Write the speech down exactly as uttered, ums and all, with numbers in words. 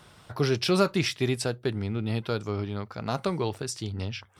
Akože čo za tých štyridsaťpäť minút, nie je to aj dvojhodinovka, na tom golfe stihneš?